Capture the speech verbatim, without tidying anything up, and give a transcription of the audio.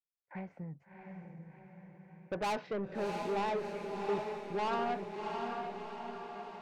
presence. The Baal Shem Tov's light is suave